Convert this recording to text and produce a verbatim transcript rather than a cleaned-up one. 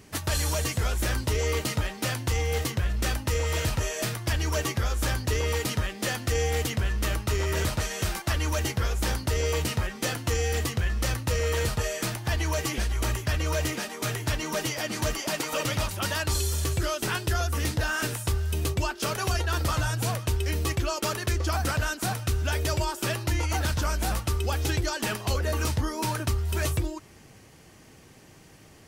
Anyway the girls them day, the men them day, the men them day. Anyway the girls them day, the men them day, the men them day. Anyway the girls them day, the men them day, the men them day. Anyway the, anyway the, anyway the, anyway the, anyway the, anyway the, anyway the. So then, girls and girls in dance, watch all the wine and balance. In the club or the beach or dance, like they want send me in a trance. Watch the girl them how they look rude, face smooth.